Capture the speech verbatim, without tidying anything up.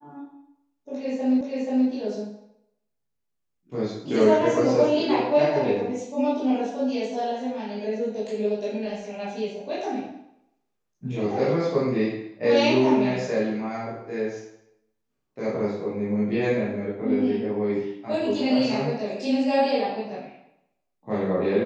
Ah, porque él está, men- porque él está mentiroso. Pues ¿Y qué yo está lo que pasando pasa con es que Lina? yo Cuéntame, porque creo. es como tú no respondías toda la semana y resultó que luego terminaste en una fiesta. Cuéntame, Yo te cuéntame, respondí el lunes, cuéntame. el martes, te respondí muy bien, el miércoles Ujú. dije voy a Bueno, ¿y tu quién es Lina? casa. Cuéntame. ¿Quién es Gabriela? Cuéntame. ¿Cuál, Gabriela?